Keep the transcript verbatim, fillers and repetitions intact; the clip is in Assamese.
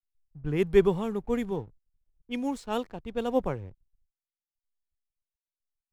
ব্লেড ব্যৱহাৰ নকৰিব। ই মোৰ ছাল কাটি পেলাব পাৰে।